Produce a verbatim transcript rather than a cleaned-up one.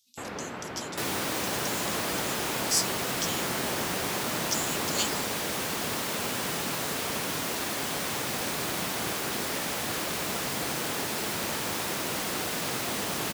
importante que yo sí, que, que tu hijo